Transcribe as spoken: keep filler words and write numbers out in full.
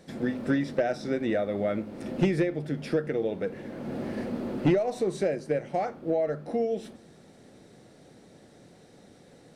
freeze faster than the other one. He's able to trick it a little bit. He also says that hot water cools